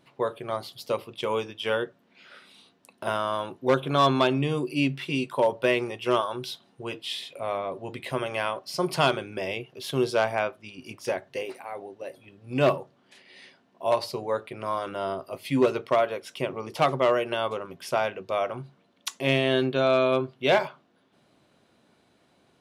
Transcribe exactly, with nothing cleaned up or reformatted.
working on some stuff with Joey the Jerk. Um, working on my new E P called Bang the Drums, which uh, will be coming out sometime in May. As soon as I have the exact date, I will let you know. Also working on uh, a few other projects can't really talk about right now, but I'm excited about them. And uh, yeah.